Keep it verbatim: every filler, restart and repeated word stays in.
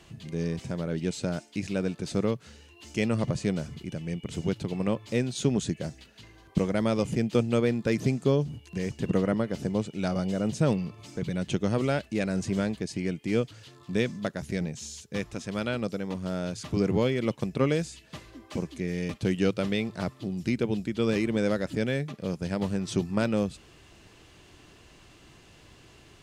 de esta maravillosa Isla del Tesoro que nos apasiona y también, por supuesto, como no, en su música. Programa doscientos noventa y cinco de este programa que hacemos La Bangarang Sound. Pepe Nacho que os habla y Anansi Man, que sigue el tío de vacaciones. Esta semana no tenemos a Scooter Boy en los controles porque estoy yo también a puntito, puntito de irme de vacaciones. Os dejamos en sus manos